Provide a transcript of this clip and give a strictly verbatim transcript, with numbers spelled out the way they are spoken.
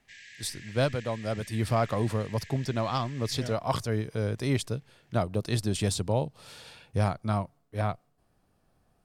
Dus we hebben, dan, we hebben het hier vaak over, wat komt er nou aan? Wat zit ja. er achter uh, het eerste? Nou, dat is dus Jesse Bal. Ja, nou, ja...